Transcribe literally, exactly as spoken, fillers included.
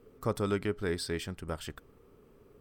کاتالوگ پلی استیشن تو بخش